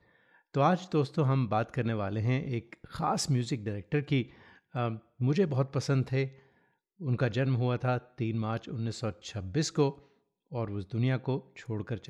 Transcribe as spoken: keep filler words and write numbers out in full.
تو آج دوستو ہم بات کرنے والے ہیں ایک خاص میوزک ڈائریکٹر کی. مجھے بہت پسند تھے. ان کا جنم ہوا تھا تین مارچ انیس سو چھبیس کو اور وہ اس دنیا کو چھوڑ کر